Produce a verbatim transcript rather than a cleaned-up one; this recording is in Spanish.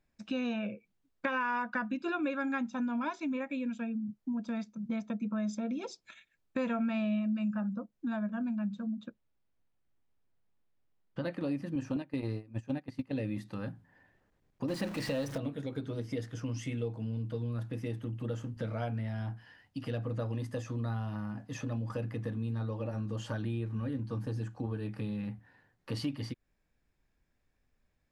Es que cada capítulo me iba enganchando más y mira que yo no soy mucho de este, de este tipo de series, pero me, me encantó, la verdad me enganchó mucho. Ahora que lo dices, me suena que, me suena que sí que la he visto, ¿eh? Puede ser que sea esta, ¿no? Que es lo que tú decías, que es un silo, como un, toda una especie de estructura subterránea y que la protagonista es una, es una mujer que termina logrando salir, ¿no? Y entonces descubre que, que sí, que sí.